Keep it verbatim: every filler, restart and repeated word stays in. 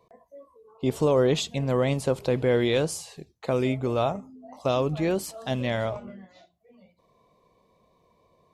He flourished in the reigns of Tiberius, Caligula, Claudius, and Nero.